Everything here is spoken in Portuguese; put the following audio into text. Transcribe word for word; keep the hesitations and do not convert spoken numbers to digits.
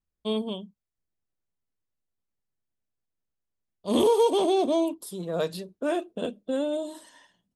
Uhum. Que ódio.